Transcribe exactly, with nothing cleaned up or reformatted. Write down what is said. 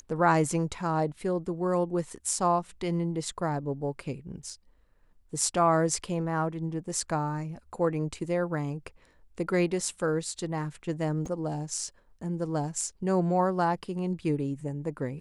The rising tide filled the world with its soft and indescribable cadence. The stars came out into the sky, according to their rank, the greatest first, and after them the less, and the less, no more lacking in beauty than the great.